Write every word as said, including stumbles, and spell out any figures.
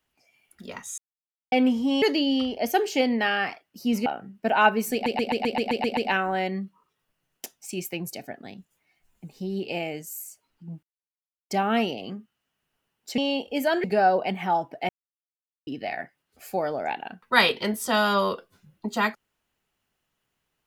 Yes. And he the assumption that he's gone, but obviously Alan sees things differently, and he is dying to he is under go and help and be there for Loretta. Right, and so Jack